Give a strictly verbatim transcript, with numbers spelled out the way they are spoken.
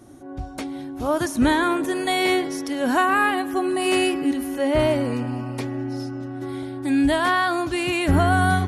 For this mountain is too high for me to face, and I'll be home.